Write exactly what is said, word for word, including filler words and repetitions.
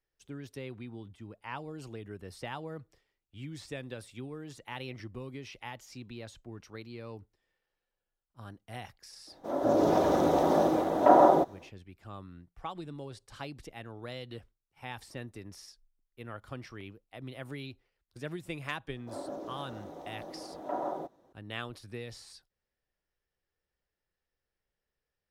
Thursday, we will do ours later this hour. You send us yours at Andrew Bogish, at C B S Sports Radio on X, which has become probably the most typed and read half sentence in our country. I mean, every because everything happens on X. Announce this.